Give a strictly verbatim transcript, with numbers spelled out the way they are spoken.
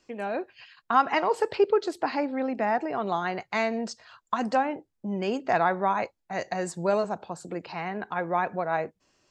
you know, um, and also people just behave really badly online, and I don't need that. I write as well as I possibly can. I write what I